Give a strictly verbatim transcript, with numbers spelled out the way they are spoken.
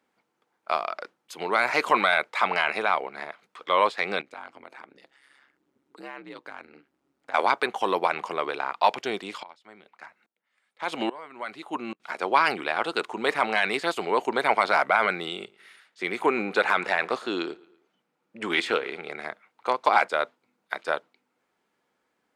เอ่อสมมุติว่าให้คนมาทำงานให้เรานะฮะแล้วเราใช้เงินจ้างเขามาทำเนี่ยงานเดียวกันแต่ว่าเป็นคนละวันคนละเวลา opportunity cost ไม่เหมือนกันถ้าสมมุติว่าเป็นวันที่คุณอาจจะว่างอยู่แล้วถ้าเกิดคุณไม่ทำงานนี้ถ้าสมมุติว่าคุณไม่ทำความสะอาดบ้านวันนี้สิ่งที่คุณจะทำแทนก็คืออยู่เฉยๆอย่างเงี้ยนะฮะก็ก็อาจจะอาจจะ